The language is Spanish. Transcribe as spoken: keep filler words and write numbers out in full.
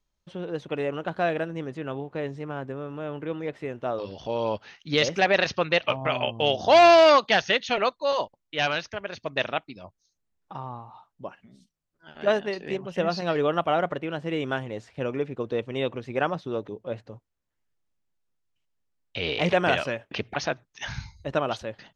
su- de su calidad. Una cascada de grandes dimensiones. Una búsqueda encima de un un río muy accidentado. Ojo. Y es ¿Ves? clave responder. o- pero, Oh. ¡Ojo! ¿Qué has hecho, loco? Y además es clave responder rápido. Ah, bueno. Ay, Todo este sí, tiempo se basa en averiguar una palabra a partir de una serie de imágenes. Jeroglífico, autodefinido, crucigrama, sudoku. Esto. Eh, Esta me la pero, sé. ¿Qué pasa? Esta me la sé.